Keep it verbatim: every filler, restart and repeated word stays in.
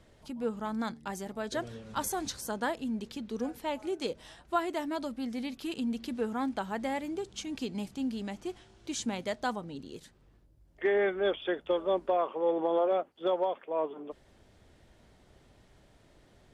ki böhrandan Azərbaycan asan çıxsa da indiki durum fərqlidir. Vahid Əhmədov bildirir ki, indiki böhran daha dərindir, çünki neftin qiyməti düşməkdə davam edir. Qeyri-neft sektordan daxil olmalara bizə vaxt lazımdır.